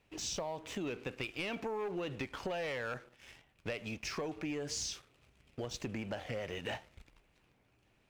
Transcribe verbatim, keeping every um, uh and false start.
saw to it that the emperor would declare that Eutropius was to be beheaded.